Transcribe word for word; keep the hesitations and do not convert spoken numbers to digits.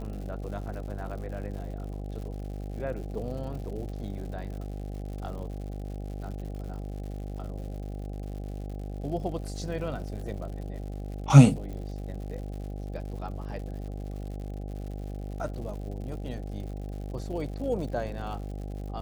本だとなかなか眺められないあのちょっといわゆるドーンと大きい雄大なあのなんていうのかなあのほぼほぼ土の色なんですよね全場面ね。はい。そういう視点で木がとかあんま生えてないところとか。あとはこうニョキニョキ細い塔みたいなあ